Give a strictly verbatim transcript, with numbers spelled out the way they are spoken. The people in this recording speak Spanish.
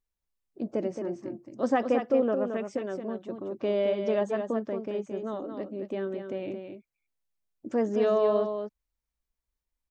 Interesante. O sea, que tú lo reflexionas mucho, como que llegas al punto en que dices, no, definitivamente, pues Dios